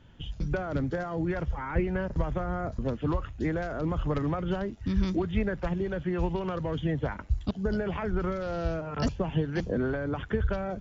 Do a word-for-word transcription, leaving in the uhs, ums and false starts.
الدار نتاعو ويرفع عينه بعثها في الوقت الى المخبر المرجعي وتجينا التحليله في غضون أربعة وعشرين ساعه. بالنسبه للحجر الصحي الحقيقه